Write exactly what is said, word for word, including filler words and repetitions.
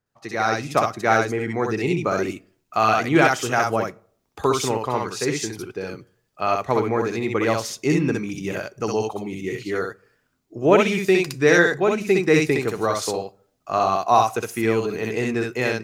to guys, you talk to guys maybe more than anybody, uh, and you actually have like personal conversations with them, uh, probably more than anybody else in the media, the local media here. What do you think they're, what do you think they think of Russell uh, off the field and, and, and, and